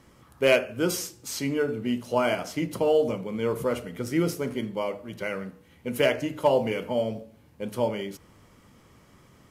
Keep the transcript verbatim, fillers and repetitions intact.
that this senior-to-be class, he told them when they were freshmen, because he was thinking about retiring. In fact, he called me at home and told me,